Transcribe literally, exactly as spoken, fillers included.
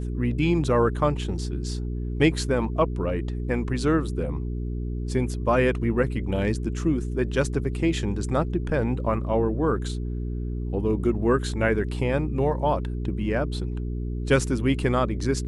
redeems our consciences, makes them upright, and preserves them, since by it we recognize the truth that justification does not depend on our works, although good works neither can nor ought to be absent. Just as we cannot exist